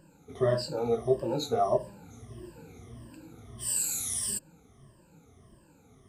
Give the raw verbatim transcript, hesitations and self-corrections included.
Press, and I'm going to open this valve.